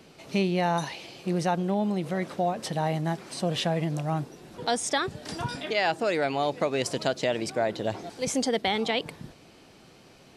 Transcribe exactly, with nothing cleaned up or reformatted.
He, uh, he was abnormally very quiet today, and that sort of showed in the run. Ozstar? Yeah, I thought he ran well, probably just a touch out of his grade today. Listen to the band, Jake.